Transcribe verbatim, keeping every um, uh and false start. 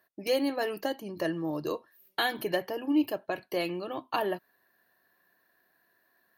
viene valutata in tal modo anche da taluni che appartengono alla